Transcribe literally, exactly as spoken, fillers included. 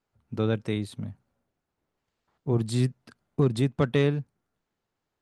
दो हज़ार तेईस में। उर्जित उर्जित पटेल।